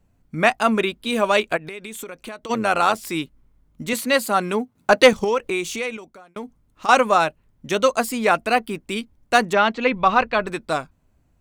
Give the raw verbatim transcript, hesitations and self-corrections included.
ਮੈਂ ਅਮਰੀਕੀ ਹਵਾਈ ਅੱਡੇ ਦੀ ਸੁਰੱਖਿਆ ਤੋਂ ਨਾਰਾਜ਼ ਸੀ ਜਿਸ ਨੇ ਸਾਨੂੰ ਅਤੇ ਹੋਰ ਏਸ਼ੀਆਈ ਲੋਕਾਂ ਨੂੰ ਹਰ ਵਾਰ ਜਦੋਂ ਅਸੀਂ ਯਾਤਰਾ ਕੀਤੀ ਤਾਂ ਜਾਂਚ ਲਈ ਬਾਹਰ ਕੱਢ ਦਿੱਤਾ।